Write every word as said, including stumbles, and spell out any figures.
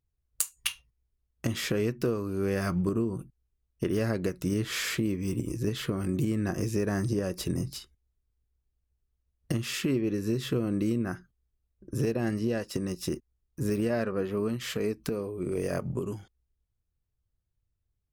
Enshoho eyetooreirwe ya bururu eri ahagati y'enshoho ibiri z'eshondiina ez'erangi ya kinekye. Enshoho ibiri z'eshondiina z'erangi ya kinekye ziri aha rubaju rw'enshoho eyetooreirwe ya bururu.